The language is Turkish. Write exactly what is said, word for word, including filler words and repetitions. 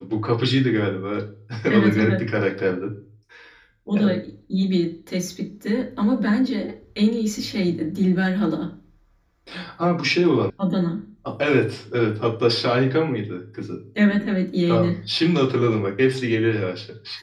Bu kapıcıydı galiba. O da Evet, garip bir evet. karakterdi. O da Yani iyi bir tespitti ama bence en iyisi şeydi, Dilber hala. ha bu şey olan. Adana. A- Evet, evet. Hatta Şahika mıydı kızı? Evet, evet, Tamam. yeğeni. Şimdi hatırladım bak. Hepsi geliyor yavaş yavaş.